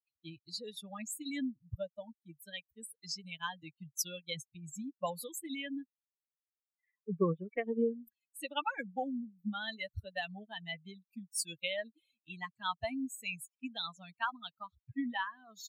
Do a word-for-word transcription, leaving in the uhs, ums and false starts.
Okay. Je joins Céline Breton, qui est directrice générale de Culture Gaspésie. Bonjour Céline. Bonjour Caroline. C'est vraiment un beau mouvement, Lettres d'amour à ma ville culturelle, et la campagne s'inscrit dans un cadre encore plus large